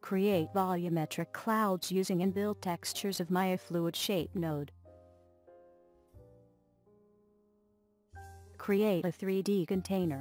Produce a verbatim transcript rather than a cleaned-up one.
Create volumetric clouds using inbuilt textures of Maya Fluid Shape node. Create a three D container.